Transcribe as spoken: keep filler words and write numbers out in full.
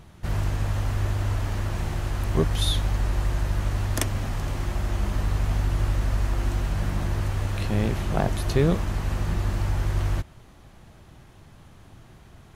Whoops. Okay, flaps two.